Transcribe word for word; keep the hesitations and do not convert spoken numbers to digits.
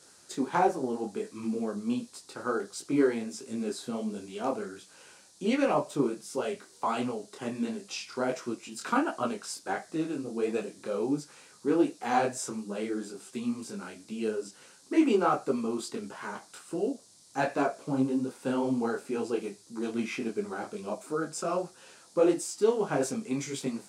who has a little bit more meat to her experience in this film than the others, even up to its, like, final ten-minute stretch, which is kind of unexpected in the way that it goes, really adds some layers of themes and ideas. Maybe not the most impactful at that point in the film where it feels like it really should have been wrapping up for itself, but it still has some interesting